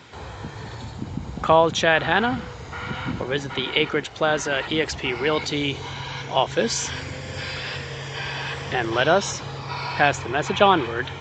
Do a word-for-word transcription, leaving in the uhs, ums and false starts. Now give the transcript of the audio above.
Call Chad Hanna or visit the Acreage Plaza E X P Realty office and let us pass the message onward